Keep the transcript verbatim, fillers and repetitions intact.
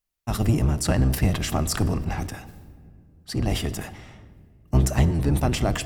wie immer zu einem Pferdeschwanz gebunden hatte. Sie lächelte, und einen Wimpernschlag